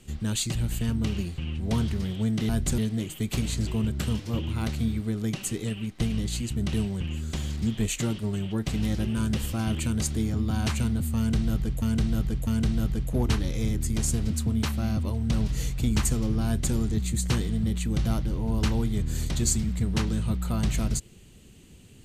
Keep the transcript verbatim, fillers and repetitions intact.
Now she's her family, wondering when did I tell her next vacation's gonna come up. How can you relate to everything that she's been doing? You've been struggling, working at a nine to five, trying to stay alive, trying to find another, find another, find another quarter to add to your seven twenty-five. Oh no, can you tell a lie? Tell her that you stunting and that you a doctor or a lawyer, just so you can roll in her car and try to